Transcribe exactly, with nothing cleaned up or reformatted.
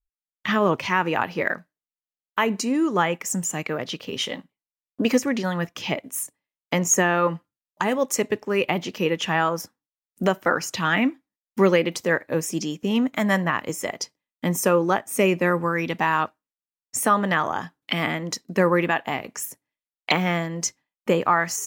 have a little caveat here. I do like some psychoeducation because we're dealing with kids. And so I will typically educate a child the first time related to their O C D theme, and then that is it. And so let's say they're worried about salmonella and they're worried about eggs, and they are